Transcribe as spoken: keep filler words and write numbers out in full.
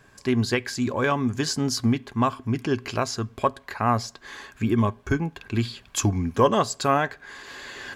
dem Sexy, eurem Wissensmitmach-Mittelklasse-Podcast, wie immer pünktlich zum Donnerstag.